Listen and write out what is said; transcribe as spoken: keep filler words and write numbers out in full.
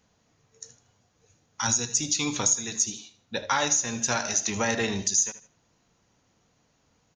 As a teaching facility, the Eye Center is divided into seven